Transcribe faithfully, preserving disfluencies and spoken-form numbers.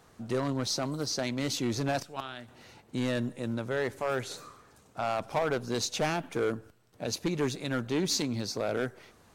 dealing with some of the same issues. And that's why in, in the very first uh, part of this chapter, as Peter's introducing his letter,